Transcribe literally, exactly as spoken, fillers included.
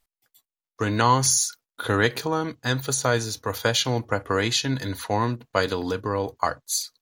Brynnoss' curriculum emphasizes professional preparation informed by the liberal arts.